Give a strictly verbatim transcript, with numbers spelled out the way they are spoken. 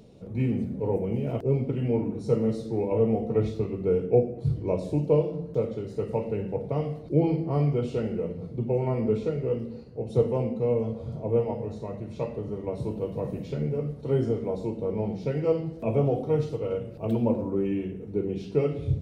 din România. În primul semestru avem o creștere de opt la sută, ceea ce este foarte important. Un an de Schengen. După un an de Schengen, observăm că avem aproximativ șaptezeci la sută trafic Schengen, treizeci la sută non-Schengen. Avem o creștere a numărului de mișcări